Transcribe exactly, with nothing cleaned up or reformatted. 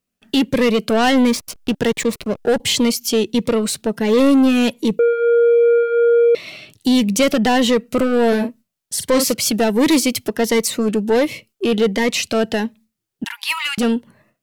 И про ритуальность, и про чувство общности, и про успокоение, и, и где-то даже про способ себя выразить, показать свою любовь или дать что-то другим людям,